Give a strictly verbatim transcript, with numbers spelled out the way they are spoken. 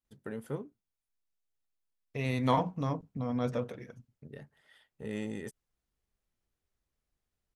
Springfield. Eh, no, no, no, no es de autoridad. Ya. Eh,